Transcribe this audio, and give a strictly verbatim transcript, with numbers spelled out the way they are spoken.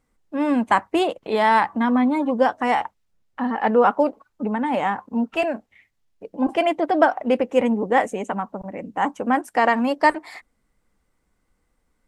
Hmm, tapi ya namanya juga kayak, eh, aduh aku gimana ya? Mungkin mungkin itu tuh ba- dipikirin juga sih sama pemerintah. Cuman sekarang nih kan